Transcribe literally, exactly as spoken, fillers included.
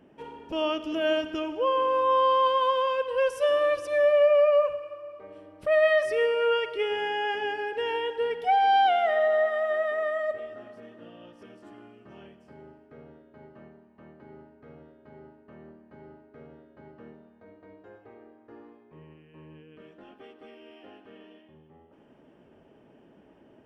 But let the one who serves you praise you again and again. In the beginning.